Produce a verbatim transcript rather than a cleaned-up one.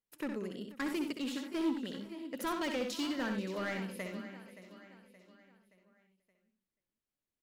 Comfortably. I think that you should thank me. It's not like I cheated on you or anything.